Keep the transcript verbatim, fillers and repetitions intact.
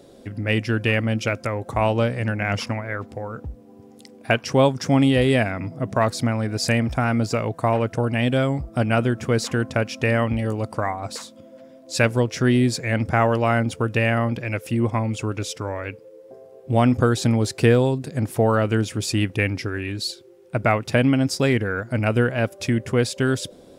major damage at the Ocala International Airport. At twelve twenty a m, approximately the same time as the Ocala tornado, another twister touched down near La Crosse. Several trees and power lines were downed and a few homes were destroyed. One person was killed and four others received injuries. About ten minutes later, another F two twister